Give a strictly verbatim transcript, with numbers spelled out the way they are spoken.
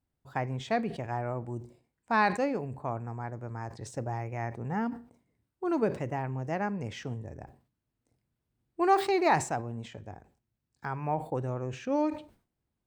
آخرین شبی که قرار بود فردای اون کارنامه رو به مدرسه برگردونم، اونو به پدر مادرم نشون دادم. اونا خیلی عصبانی شدن. اما خدا رو شکر